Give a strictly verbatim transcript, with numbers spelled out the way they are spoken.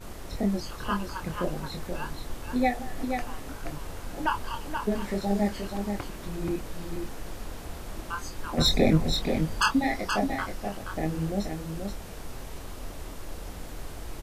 Ich kann das kann das hervorragend, hervorragend. Ja, ja. Ja, für Sonntag, für Sonntag die, die Ausgehen, Ausgehen. Immer etwa, etwa, dann muss, dann muss.